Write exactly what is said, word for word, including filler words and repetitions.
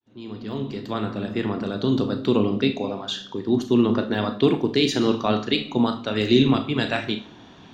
Niimoodi ongi, et vanadele firmadele tundub, et turul on kõik olemas, kuid uustulnukad näevad turgu teise nurga alt rikkumata veel ilma pimetahni